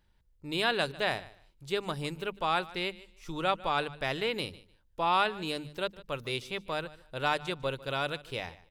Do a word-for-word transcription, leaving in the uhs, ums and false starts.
नेहा लगदा ऐ जे महेंद्रपाल ते शूरापाल पैह्‌ले ने पाल नियंत्रत प्रदेशें पर राज्य बरकरार रक्खेआ ऐ।